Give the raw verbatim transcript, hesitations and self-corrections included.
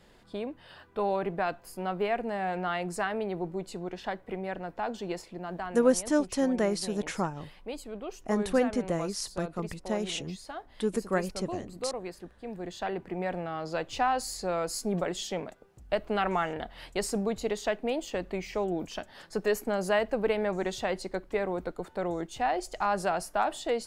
то, ребят, наверное, на экзамене вы будете его решать примерно так же, если на данный There were still ten days to the trial, and twenty days by computation to the great event. Здорово, если бы Ким вы решали примерно за час с небольшим. Это нормально. Если будете решать меньше, это еще лучше. Соответственно, за это время вы решаете как первую, так и вторую часть, а за оставшееся